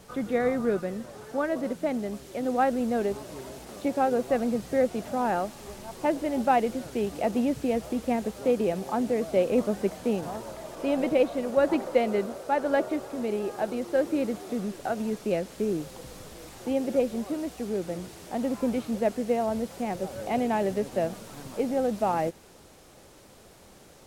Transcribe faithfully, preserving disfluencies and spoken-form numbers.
Mister Jerry Rubin, one of the defendants in the widely noticed Chicago seven conspiracy trial, has been invited to speak at the U C S B campus stadium on Thursday, April sixteenth. The invitation was extended by the Lectures Committee of the Associated Students of U C S B. The invitation to Mister Rubin, under the conditions that prevail on this campus and in Isla Vista, is ill-advised.